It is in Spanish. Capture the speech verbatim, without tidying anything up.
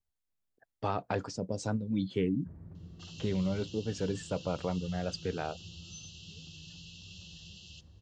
Pa- algo está pasando muy heavy, que uno de los profesores está parrando una de las peladas.